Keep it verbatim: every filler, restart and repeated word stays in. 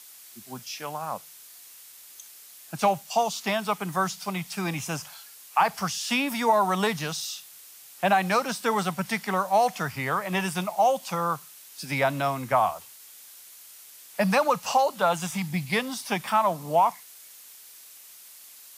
People would chill out. And so Paul stands up in verse twenty-two and he says, I perceive you are religious, and I noticed there was a particular altar here, and it is an altar to the unknown God. And then what Paul does is he begins to kind of walk